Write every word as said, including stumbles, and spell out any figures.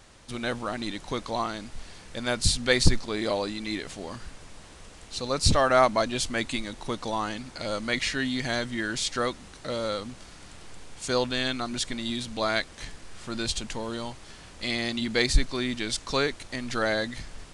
whenever I need a quick line, and that's basically all you need it for. So let's start out by just making a quick line. Uh, make sure you have your stroke uh, filled in. I'm just going to use black for this tutorial, and you basically just click and drag